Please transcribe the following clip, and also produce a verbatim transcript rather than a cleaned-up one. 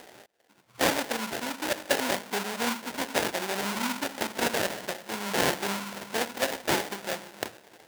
Tale principio permette di identificare l'elemento attraverso un'indagine per tre fasi test.